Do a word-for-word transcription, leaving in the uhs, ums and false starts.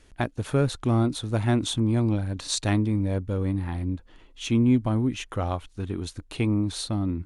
At the first glance of the handsome young lad standing there bow in hand, she knew by witchcraft that it was the king's son.